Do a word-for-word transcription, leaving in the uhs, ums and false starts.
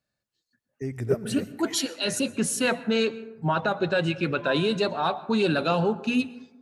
एकदम मुझे सही। कुछ ऐसे किस्से अपने माता-पिता जी के बताइए जब आपको ये लगा हो कि